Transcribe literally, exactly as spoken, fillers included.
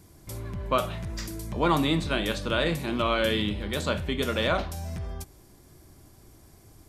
But I went on the internet yesterday and I, I guess I figured it out.